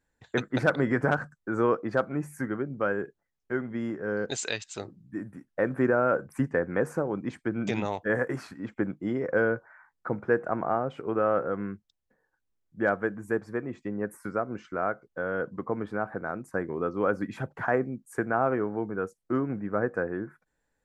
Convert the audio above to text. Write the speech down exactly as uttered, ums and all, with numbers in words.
Ich habe mir gedacht, so, ich habe nichts zu gewinnen, weil irgendwie äh, Ist echt so. die, die, entweder zieht er ein Messer und ich bin, Genau. äh, ich, ich bin eh äh, komplett am Arsch oder ähm, ja, wenn, selbst wenn ich den jetzt zusammenschlag, äh, bekomme ich nachher eine Anzeige oder so. Also ich habe kein Szenario, wo mir das irgendwie weiterhilft.